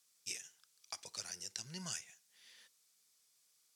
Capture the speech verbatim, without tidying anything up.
є, а покарання там немає.